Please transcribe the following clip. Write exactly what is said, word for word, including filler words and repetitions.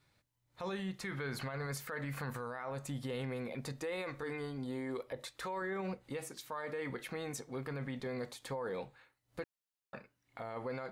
Hello YouTubers, my name is Freddy from Virality Gaming, and today I'm bringing you a tutorial. Yes, it's Friday, which means we're going to be doing a tutorial. But uh, we're not